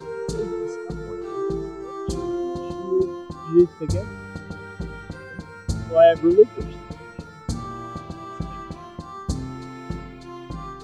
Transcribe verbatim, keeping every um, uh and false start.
It is together. So I have relinquished